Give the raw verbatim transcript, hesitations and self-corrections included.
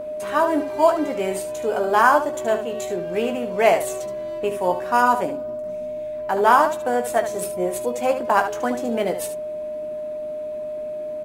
how important it is to allow the turkey to really rest before carving. A large bird such as this will take about twenty minutes.